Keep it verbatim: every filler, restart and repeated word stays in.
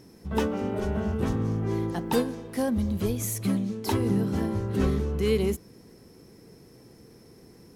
Un peu comme une vieille sculpture.